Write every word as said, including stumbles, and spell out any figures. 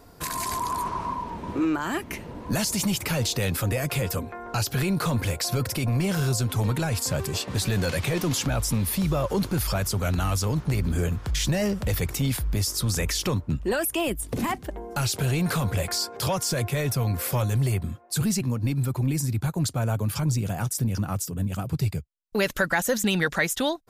Marc? Lass dich nicht kalt stellen von der Erkältung. Aspirin Komplex wirkt gegen mehrere Symptome gleichzeitig. Es lindert Erkältungsschmerzen, Fieber und befreit sogar Nase und Nebenhöhlen. Schnell, effektiv, bis zu sechs Stunden. Los geht's. Hep. Aspirin Komplex. Trotz Erkältung voll im Leben. Zu Risiken und Nebenwirkungen lesen Sie die Packungsbeilage und fragen Sie Ihre Ärztin, Ihren Arzt oder in Ihrer Apotheke. With Progressive's Name Your Price tool,